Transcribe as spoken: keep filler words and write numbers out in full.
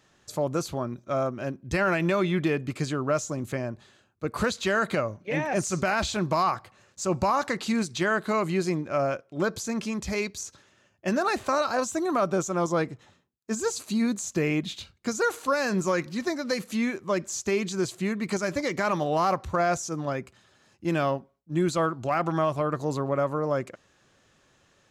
followed this one. Um, and Darren, I know you did because you're a wrestling fan, but Chris Jericho yes. and, and Sebastian Bach. So Bach accused Jericho of using uh, lip syncing tapes. And then I thought, I was thinking about this and I was like, is this feud staged? Because they're friends. Like, do you think that they feud, like stage this feud? Because I think it got them a lot of press and like, you know, news art, blabbermouth articles or whatever. Like,